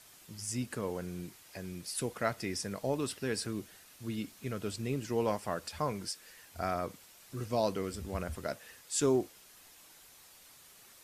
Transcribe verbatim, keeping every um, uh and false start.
Zico and and Socrates and all those players who we, you know, those names roll off our tongues. Uh, Rivaldo is one I forgot. So